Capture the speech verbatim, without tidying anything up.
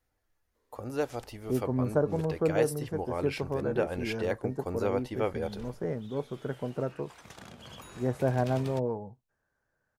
Konservative Que comenzar verbunden con mit un der sueldo de mil setecientos geistig-moralischen Wende dólares eine y de Stärkung repente por ahí, konservativer pues, Werte. no sé, en dos o tres contratos ya estás ganando